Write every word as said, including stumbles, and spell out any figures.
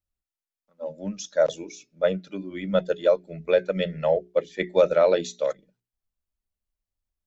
En alguns casos, va introduir material completament nou per fer quadrar la història.